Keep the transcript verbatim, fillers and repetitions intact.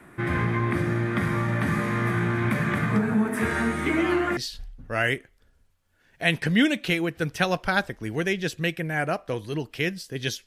Right? And communicate with them telepathically. Were they just making that up? Those little kids? They just